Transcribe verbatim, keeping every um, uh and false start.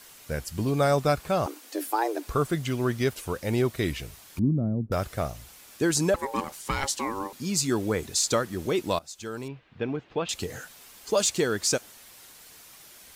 That's Blue Nile dot com to find the perfect jewelry gift for any occasion. Blue Nile dot com. There's never been a faster, easier way to start your weight loss journey than with PlushCare. PlushCare accepts